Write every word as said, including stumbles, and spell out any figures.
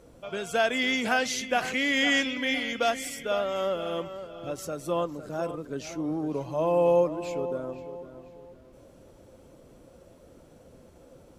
به ذریحش دخیل میبستم، پس از آن غرق شور و حال شدم.